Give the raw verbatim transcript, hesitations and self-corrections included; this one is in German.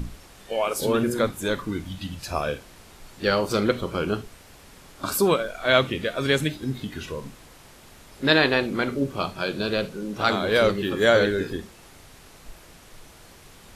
Boah, das finde ich jetzt gerade sehr cool. Wie digital? Ja, auf seinem Laptop halt, ne? Ach so, ja, okay. Der, also der ist nicht im Krieg gestorben. Nein, nein, nein, mein Opa halt, ne? Der hat einen Tagebuch. Ah, ja, okay, ja, ja, okay.